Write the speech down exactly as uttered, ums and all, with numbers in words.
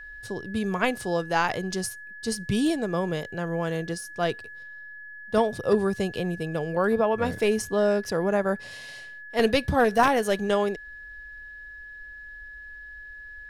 be mindful of that and just, just be in the moment, number one, and just like, don't overthink anything. Don't worry about what right. my face looks or whatever. And a big part of that is like knowing